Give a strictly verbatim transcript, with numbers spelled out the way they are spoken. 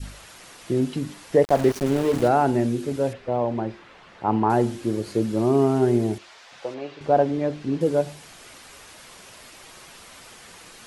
Tem que ter a cabeça em um lugar, né? Nunca gastar mais a mais do que você ganha. Também se o cara ganha trinta, gasta.